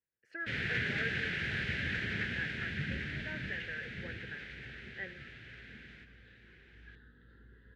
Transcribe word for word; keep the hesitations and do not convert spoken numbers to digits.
Service a large that conversation without gender is one dimension. And